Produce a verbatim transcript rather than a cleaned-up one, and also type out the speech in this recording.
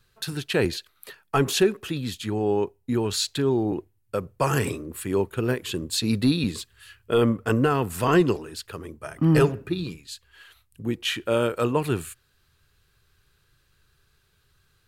to the chase, I'm so pleased you're you're still uh, buying for your collection C Ds, um, and now vinyl is coming back, mm. L Ps, which uh, a lot of